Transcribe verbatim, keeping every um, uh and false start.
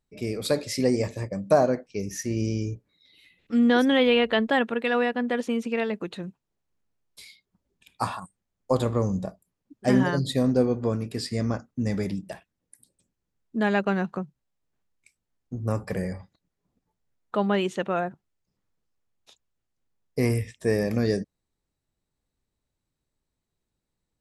Que, o sea, que sí la llegaste a cantar, que sí... No, no la llegué a cantar. ¿Por qué la voy a cantar si ni siquiera la escucho? Ajá. Otra pregunta. Hay una Ajá, canción de Bad Bunny que se llama Neverita. no la conozco. No creo. ¿Cómo dice, para ver? Este, no, ya